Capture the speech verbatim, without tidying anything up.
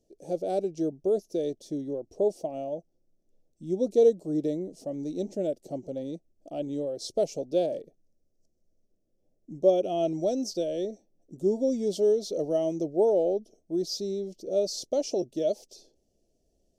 have added your birthday to your profile, you will get a greeting from the internet company on your special day. But on Wednesday, Google users around the world received a special gift.